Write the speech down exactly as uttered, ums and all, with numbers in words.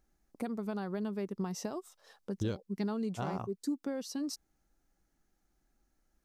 camper van I renovated myself, but yeah. uh, we can only drive ah. with two persons.